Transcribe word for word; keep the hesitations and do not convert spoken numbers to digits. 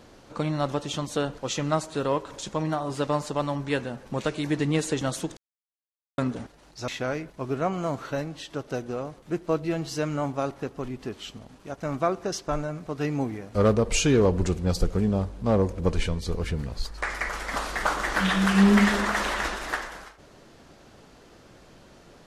Koniec na dwa tysiące osiemnasty rok przypomina zaawansowaną biedę, bo takiej biedy nie stać na sukces. Dzisiaj ogromną chęć do tego, by podjąć ze mną walkę polityczną. Ja tę walkę z Panem podejmuję. Rada przyjęła budżet miasta Konina na rok dwa tysiące osiemnasty.